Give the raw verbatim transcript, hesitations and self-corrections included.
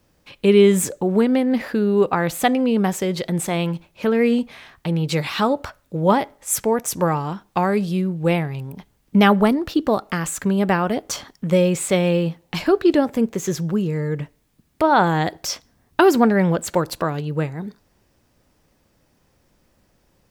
It is women who are sending me a message and saying, Hillary, I need your help. What sports bra are you wearing? Now, when people ask me about it, they say, I hope you don't think this is weird, but I was wondering what sports bra you wear.